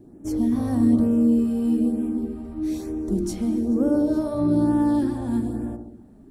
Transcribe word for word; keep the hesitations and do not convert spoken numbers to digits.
자리 또 채워와